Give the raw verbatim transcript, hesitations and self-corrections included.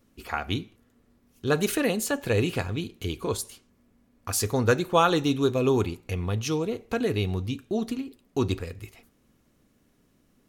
ricavi, la differenza tra i ricavi e i costi. A seconda di quale dei due valori è maggiore, parleremo di utili o di perdite.